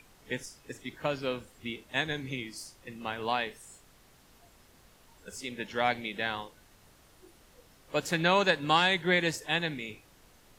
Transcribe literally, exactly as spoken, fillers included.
It's, it's because of the enemies in my life that seem to drag me down. But to know that my greatest enemy